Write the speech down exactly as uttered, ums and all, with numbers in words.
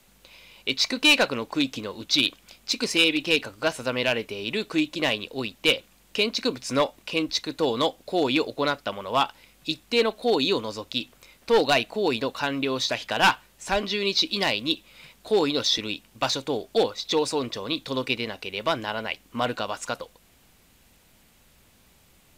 地区計画の区域のうち、地区整備計画が定められている区域内において、建築物の建築等の行為を行った者は、一定の行為を除き、当該行為の完了した日からさんじゅうにち以内に、行為の種類、場所等を市町村長に届け出なければならない。丸か×かと